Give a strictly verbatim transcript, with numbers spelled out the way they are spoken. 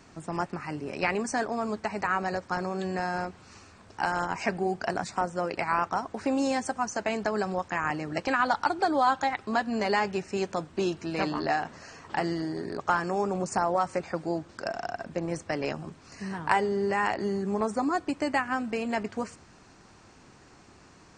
منظمات محلية. يعني مثلا الأمم المتحدة عملت قانون حقوق الأشخاص ذوي الإعاقة وفي مئة وسبعة وسبعين دولة موقعة عليه، لكن على أرض الواقع ما بنلاقي فيه تطبيق للقانون ومساواة في الحقوق بالنسبة لهم. نعم. المنظمات بتدعم بأنها بتوفر